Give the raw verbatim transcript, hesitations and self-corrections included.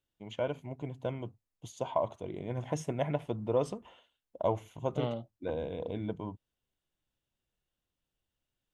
مش عارف، ممكن نهتم بالصحة أكتر. يعني أنا بحس إن إحنا في الدراسة أو في فترة امم ال- اللي